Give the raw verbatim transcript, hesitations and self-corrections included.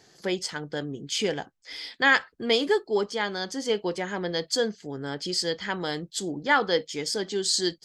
非常的明确了。那每一个国家呢，这些国家他们的政府呢，其实他们主要的角色就是